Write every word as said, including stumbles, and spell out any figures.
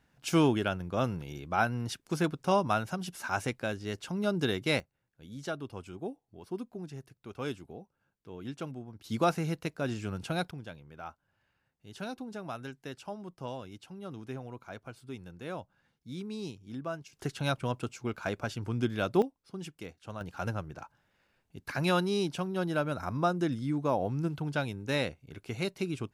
저축이라는 건 만 십구 세부터 만 삼십사 세까지의 청년들에게 이자도 더 주고 뭐 소득공제 혜택도 더해주고 또 일정 부분 비과세 혜택까지 주는 청약통장입니다. 이 청약통장 만들 때 처음부터 이 청년 우대형으로 가입할 수도 있는데요. 이미 일반 주택청약종합저축을 가입하신 분들이라도 손쉽게 전환이 가능합니다. 당연히 청년이라면 안 만들 이유가 없는 통장인데 이렇게 혜택이 좋,